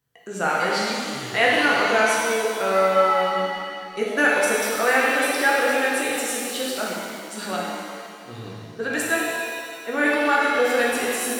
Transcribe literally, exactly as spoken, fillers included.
Záleží. A já tady mám otázku, uh, je to teda o sexu, ale já bych asi chtěla preferenci, co se týče vztahu. Zhle. Mm-hmm. Tady byste, nebo jakou máte preferenci, co se